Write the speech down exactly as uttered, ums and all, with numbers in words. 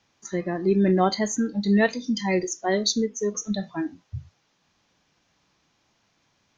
Träger leben in Nordhessen und dem nördlichen Teil des bayerischen Bezirks Unterfranken.